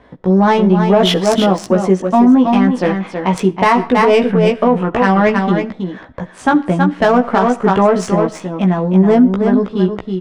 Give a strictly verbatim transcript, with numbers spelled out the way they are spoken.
blinding rush of smoke was his only answer as he backed away from the overpowering heat. But something fell across the door sill in a limp little heap.